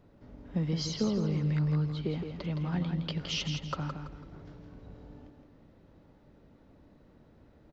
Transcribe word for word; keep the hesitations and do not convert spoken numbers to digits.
Веселые мелодии, три маленьких щенка.